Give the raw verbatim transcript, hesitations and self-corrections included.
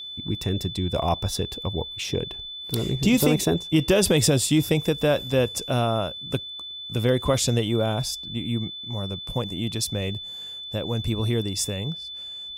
we tend to do the opposite of what we should. Does that make, do you does think, that make sense? It does make sense. Do you think that that, that uh, the the very question that you asked, you, you or the point that you just made, that when people hear these things,